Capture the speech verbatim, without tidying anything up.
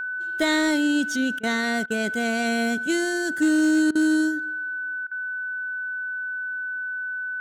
大地かけてゆく